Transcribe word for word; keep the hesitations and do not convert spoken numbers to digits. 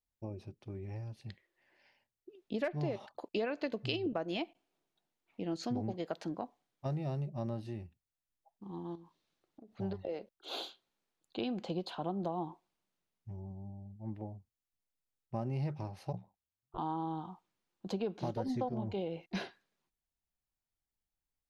어, 이제 또 일해야지. 일할 때, 어, 일할 때도 게임 음, 많이 해? 이런 몸, 스무고개 같은 거? 아니, 아니, 안 하지. 아, 어, 근데 게임 되게 잘한다. 어, 뭐, 많이 해봐서? 아, 되게 아, 나 지금, 무덤덤하게.